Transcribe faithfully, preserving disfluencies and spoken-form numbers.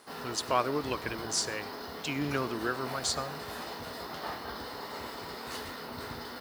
And his father would look at him and say, "Do you know the river, my son?"